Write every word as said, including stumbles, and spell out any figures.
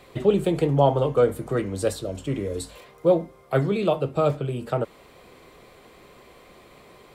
You're probably thinking, why am I not going for green with Zesty Lime Studios? Well, I really like the purpley kind of